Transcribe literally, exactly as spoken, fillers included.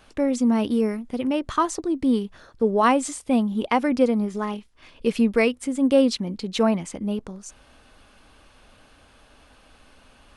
whispers in my ear that it may possibly be the wisest thing he ever did in his life if he breaks his engagement to join us at Naples.